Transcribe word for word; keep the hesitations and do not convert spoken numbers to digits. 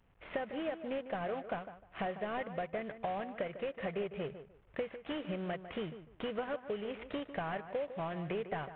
सभी अपने कारों का हजार्ड बटन ऑन करके खड़े थे। किसकी हिम्मत थी कि वह पुलिस की कार को हॉर्न देता।